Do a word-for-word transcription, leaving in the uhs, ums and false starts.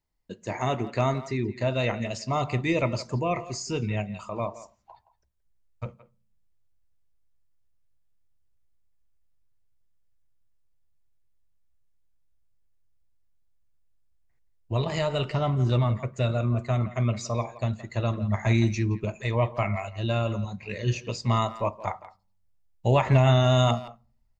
الاتحاد وكانتي وكذا، يعني اسماء كبيره بس كبار في السن يعني خلاص. والله هذا الكلام من زمان، حتى لما كان محمد صلاح كان في كلام انه حيجي ويوقع مع الهلال وما ادري ايش، بس ما اتوقع. هو احنا